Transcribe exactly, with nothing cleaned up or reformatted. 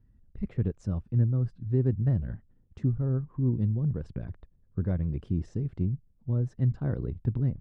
pictured itself in a most vivid manner to her who, in one respect, regarding the key's safety, was entirely to blame.